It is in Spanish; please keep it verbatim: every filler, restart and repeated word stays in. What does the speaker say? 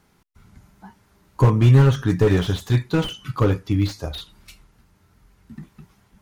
Combina los criterios estrictos y colectivistas.